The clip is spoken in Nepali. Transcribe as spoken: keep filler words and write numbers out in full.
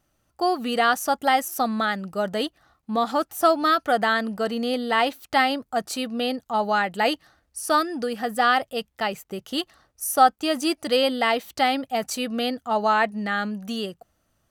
को विरासतलाई सम्मान गर्दै महोत्सवमा प्रदान गरिने लाइफटाइम अचिभमेन्ट अवार्डलाई सन् दुई हजार एक्काइसदेखि सत्यजित रे लाइफटाइम एचिभमेन्ट अवार्ड नाम दिइएको